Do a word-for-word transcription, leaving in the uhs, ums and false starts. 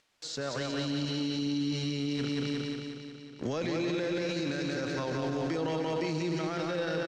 سعير وللذين كفروا بربهم عذاب